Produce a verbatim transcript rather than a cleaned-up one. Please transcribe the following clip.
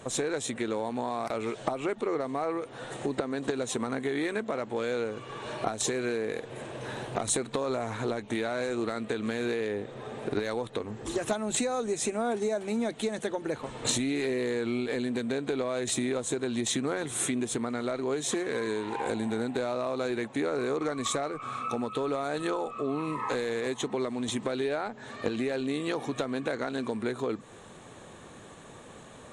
hacer, así que lo vamos a, a reprogramar justamente la semana que viene para poder hacer, eh, hacer todas las, las actividades durante el mes de, de agosto, ¿no? Ya está anunciado el diecinueve, el Día del Niño, aquí en este complejo. Sí, el, el intendente lo ha decidido hacer el diecinueve, el fin de semana largo ese. El, el intendente ha dado la directiva de organizar, como todos los años, un eh, hecho por la municipalidad, el Día del Niño, justamente acá en el complejo del